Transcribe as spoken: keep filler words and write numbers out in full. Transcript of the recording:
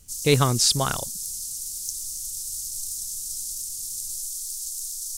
Ahan smiled.